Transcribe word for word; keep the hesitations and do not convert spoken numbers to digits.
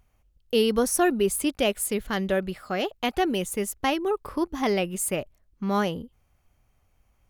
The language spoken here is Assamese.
এই বছৰ বেছি টেক্স ৰিফাণ্ডৰ বিষয়ে এটা মেছেজ পাই মোৰ খুব ভাল লাগিছে। মই